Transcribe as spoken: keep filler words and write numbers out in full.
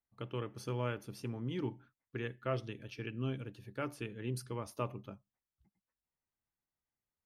которое посылается всему миру при каждой очередной ратификации Римского статута.